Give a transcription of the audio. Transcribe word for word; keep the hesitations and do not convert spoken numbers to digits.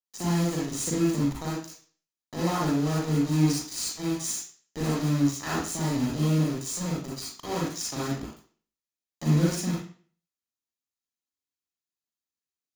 signs of the cities and parks, a lot of lovely used space, buildings outside and in, and some of those gorgeous gardens. And listen,